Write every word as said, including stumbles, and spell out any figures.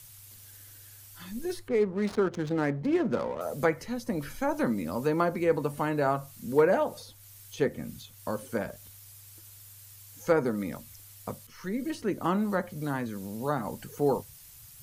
This gave researchers an idea, though. Uh, by testing feather meal, they might be able to find out what else chickens are fed. Feather meal, a previously unrecognized route for